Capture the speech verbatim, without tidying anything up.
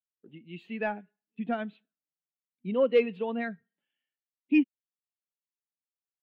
You, you see that? Two times? You know what David's doing there? He's